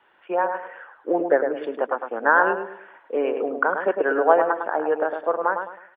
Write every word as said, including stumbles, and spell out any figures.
un permiso internacional, eh, un canje, pero luego además hay otras formas